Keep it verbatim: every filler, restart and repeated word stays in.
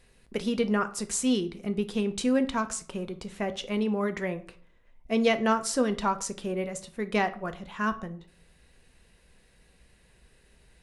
But he did not succeed, and became too intoxicated to fetch any more drink, and yet not so intoxicated as to forget what had happened.